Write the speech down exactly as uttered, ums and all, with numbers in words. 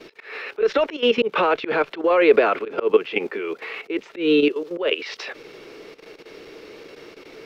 But it's not the eating part you have to worry about with Hobo Chinku. It's the waste.